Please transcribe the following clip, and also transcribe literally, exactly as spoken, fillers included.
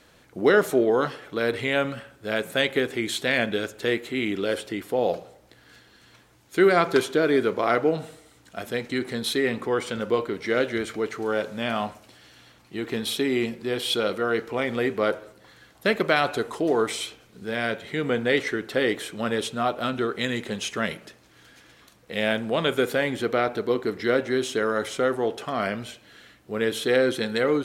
Wherefore let him that thinketh he standeth take heed lest he fall. Throughout the study of the Bible, I think you can see, of course, in the book of Judges, which we're at now, you can see this uh, very plainly, but think about the course that human nature takes when it's not under any constraint. And one of the things about the book of Judges, there are several times when it says, in those